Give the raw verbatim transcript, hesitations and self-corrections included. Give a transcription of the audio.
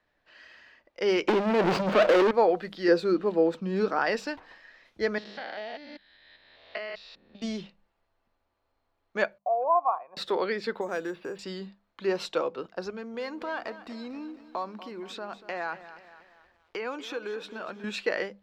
øh, inden vi sådan for alvor begiver os ud på vores nye rejse, jamen, at vi med overvejende stor risiko, har jeg lyst til at sige, bliver stoppet. Altså med mindre at dine omgivelser er eventyrlystne og nysgerrige,